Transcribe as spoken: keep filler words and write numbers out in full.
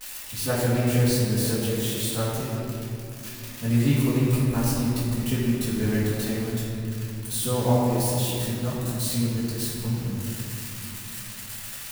It's like an interest in the subject she started, and is equally incapacitated to contribute to their entertainment, so obvious that she could not conceal the disappointment.